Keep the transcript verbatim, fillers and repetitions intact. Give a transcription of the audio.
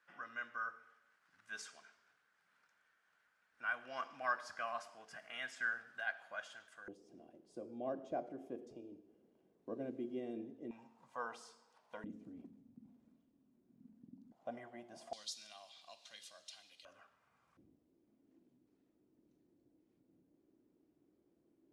remember this one. And I want Mark's gospel to answer that question for us tonight. So Mark chapter fifteen, we're going to begin in verse thirty-three. Let me read this for us, and then I'll, I'll pray for our time together.